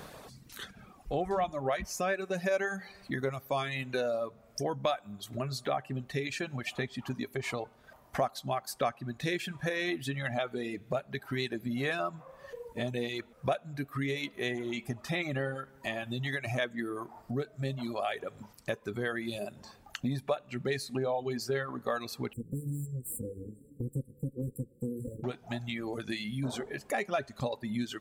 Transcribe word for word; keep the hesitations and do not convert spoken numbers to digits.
Over on the right side of the header, you're going to find uh, four buttons. One's documentation, which takes you to the official Proxmox documentation page. Then you're going to have a button to create a V M and a button to create a container, and then you're going to have your root menu item at the very end. These buttons are basically always there, regardless of what you root menu or the user. I like to call it the user